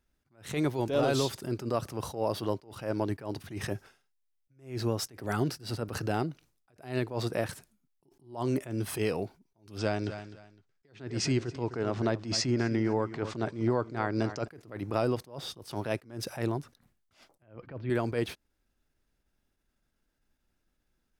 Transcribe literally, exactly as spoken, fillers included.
We gingen voor een Tell bruiloft us. En toen dachten we, goh, als we dan toch helemaal die kant op vliegen, may as well stick around. Dus dat hebben we gedaan. Uiteindelijk was het echt lang en veel. Want we zijn, zijn eerst naar D C vertrokken en dan vanuit D C naar New York, uh, vanuit New York naar Nantucket, waar die bruiloft was. Dat is zo'n rijke menseneiland. Uh, ik had jullie al een beetje